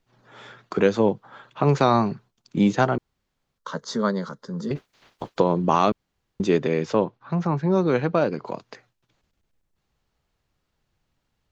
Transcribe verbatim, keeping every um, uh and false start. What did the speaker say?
그래서 항상 이 사람이 가치관이 같은지 어떤 마음인지에 대해서 항상 생각을 해봐야 될 것 같아.